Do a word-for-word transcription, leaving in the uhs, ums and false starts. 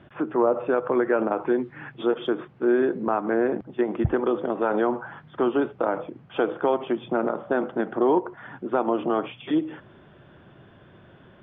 Sytuacja polega na tym, że wszyscy mamy dzięki tym rozwiązaniom skorzystać, przeskoczyć na następny próg zamożności.